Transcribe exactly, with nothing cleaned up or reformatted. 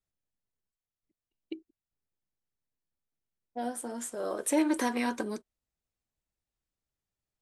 そうそうそう。全部食べようと思って。